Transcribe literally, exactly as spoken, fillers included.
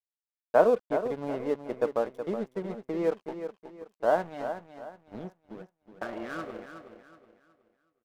Короткие прямые ветки топорщились кверху, сами низкие, корявые.